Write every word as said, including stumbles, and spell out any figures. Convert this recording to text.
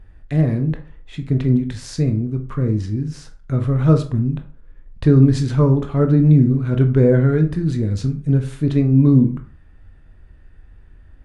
and she continued to sing the praises of her husband till Missus Holt hardly knew how to bear her enthusiasm in a fitting mood.